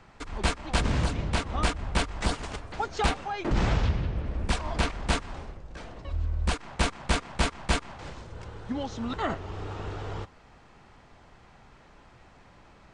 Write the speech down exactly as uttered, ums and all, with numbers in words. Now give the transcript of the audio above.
Watch out, wait! You want some liquor?